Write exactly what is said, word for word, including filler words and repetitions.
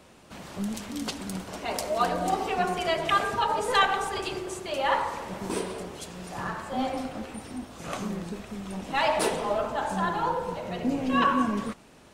Okay, while you're walking around, see those hands pop your side so that you can steer. That's it. Okay, hold on to that saddle, get ready to trot.